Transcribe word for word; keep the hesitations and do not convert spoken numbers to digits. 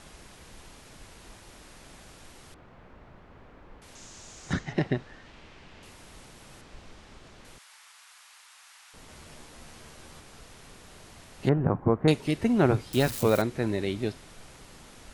Qué loco, ¿qué, qué tecnologías podrán tener ellos?